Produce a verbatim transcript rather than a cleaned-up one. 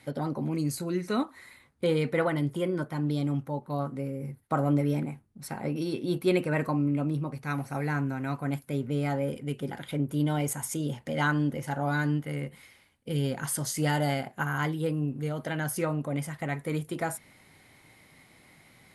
lo toman como un insulto. Eh, pero bueno, entiendo también un poco de por dónde viene. O sea, y, y tiene que ver con lo mismo que estábamos hablando, ¿no? Con esta idea de, de que el argentino es así, es pedante, es arrogante. Eh, asociar a, a alguien de otra nación con esas características